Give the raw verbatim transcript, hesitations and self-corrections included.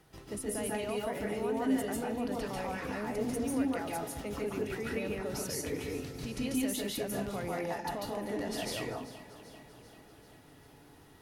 This is ideal for anyone that is unable to tolerate high-intensity workouts, including pre- and post-surgery. D T Associates of Emporia at twelfth and Industrial.